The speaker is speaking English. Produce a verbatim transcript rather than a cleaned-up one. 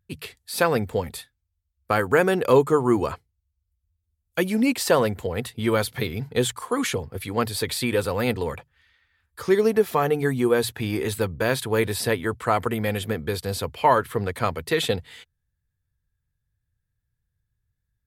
Unique selling point by Remen Okarua. A unique selling point, U S P, is crucial if you want to succeed as a landlord. Clearly defining your U S P is the best way to set your property management business apart from the competition